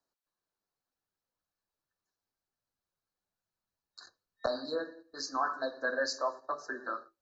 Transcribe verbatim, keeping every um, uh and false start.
Elliot is not like the rest of the filter.